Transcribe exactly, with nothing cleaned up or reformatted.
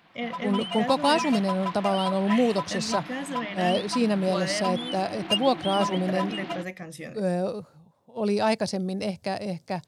kun, kun koko asuminen on tavallaan ollut muutoksessa siinä mielessä, että, että vuokra-asuminen oli aikaisemmin ehkä, ehkä